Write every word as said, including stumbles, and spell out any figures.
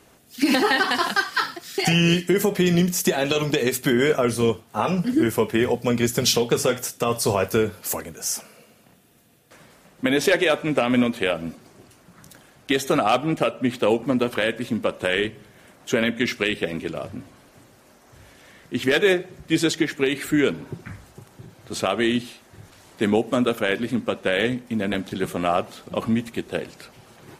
Die ÖVP nimmt die Einladung der FPÖ also an. Mhm. ÖVP-Obmann Christian Stocker sagt dazu heute Folgendes. Meine sehr geehrten Damen und Herren, gestern Abend hat mich der Obmann der Freiheitlichen Partei zu einem Gespräch eingeladen. Ich werde dieses Gespräch führen. Das habe ich dem Obmann der Freiheitlichen Partei in einem Telefonat auch mitgeteilt.